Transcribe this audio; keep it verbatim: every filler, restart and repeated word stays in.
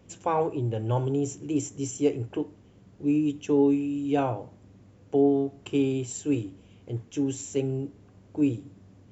found in the nominees' list this year include Wee Cho Yaw Poh Kay Swee and Choo Seng Quee